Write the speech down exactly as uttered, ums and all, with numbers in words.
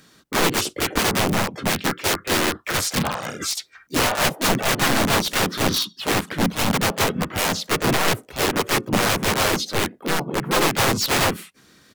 Really just pick whatever you want to make your character customized. Yeah, I've been, I've been one of those folks who's sort of complained about that in the past, but then I've played with it the more I've realized, like, well, it really does sort of